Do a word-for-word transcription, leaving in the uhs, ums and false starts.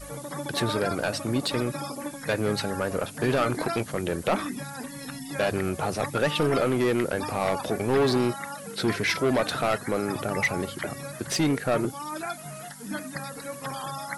beziehungsweise beim ersten Meeting werden wir uns dann gemeinsam erst Bilder angucken von dem Dach, werden ein paar Berechnungen angehen, ein paar Prognosen, zu wie viel Stromertrag man da wahrscheinlich ja, beziehen kann.